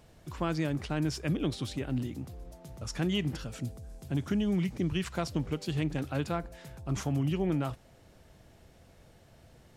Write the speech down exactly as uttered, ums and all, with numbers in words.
quasi ein kleines Ermittlungsdossier anlegen. Das kann jeden treffen. Eine Kündigung liegt im Briefkasten und plötzlich hängt dein Alltag an Formulierungen nach